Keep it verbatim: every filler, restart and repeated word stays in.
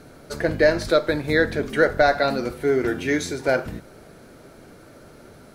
It's condensed up in here to drip back onto the food, or juices that